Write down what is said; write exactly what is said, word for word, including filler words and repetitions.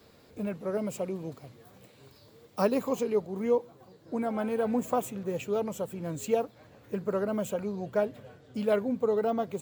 en el programa de salud bucal. A Alejo se le ocurrió una manera muy fácil de ayudarnos a financiar el programa de salud bucal y largó un programa que